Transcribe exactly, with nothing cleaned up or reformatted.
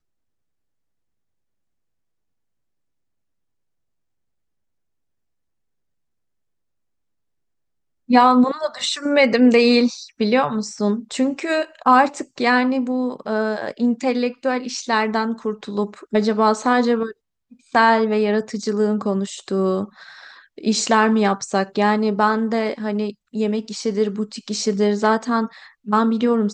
Ya bunu da düşünmedim değil, biliyor musun? Çünkü artık yani bu e, entelektüel işlerden kurtulup acaba sadece böyle fiziksel ve yaratıcılığın konuştuğu işler mi yapsak? Yani ben de hani yemek işidir, butik işidir. Zaten ben biliyorum